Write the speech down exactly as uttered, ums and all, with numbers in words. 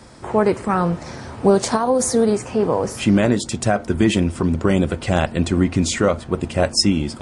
Ported from will travel through these cables. She managed to tap the vision from the brain of a cat and to reconstruct what the cat sees.